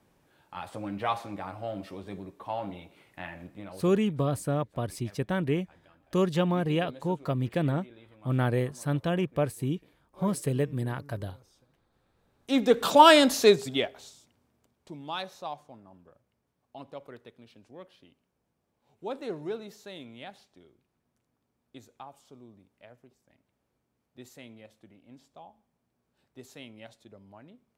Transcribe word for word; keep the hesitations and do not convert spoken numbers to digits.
Uh, so when Jocelyn got home, she was able to call me and, you know... Sori Bhasa Parsi chetan re Torjama reyak ko kami kana, onare Santali Parsi ho seled mena kada. If the client says yes to my cell phone number on top of the technician's worksheet, what they're really saying yes to is absolutely everything. They're saying yes to the install, they're saying yes to the money,